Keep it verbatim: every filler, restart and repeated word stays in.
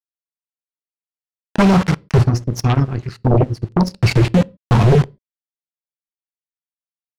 Pollack verfasste zahlreiche Studien zur Kunstgeschichte, vor allem